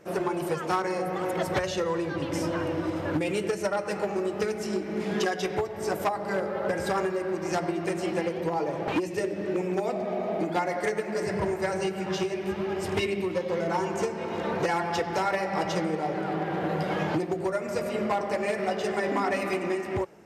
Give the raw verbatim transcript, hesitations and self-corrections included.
Manifestare Special Olympics, menite să arate comunității ceea ce pot să facă persoanele cu dizabilități intelectuale. Este un mod în care credem că se promovează eficient spiritul de toleranță, de acceptare a celuilalt. Ne bucurăm să fim parteneri la cel mai mare eveniment sportiv.